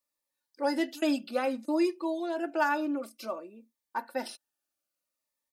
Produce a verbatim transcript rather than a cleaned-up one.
Roedd y dreigiau ddwy gôl ar y blaen wrth droi, ac felly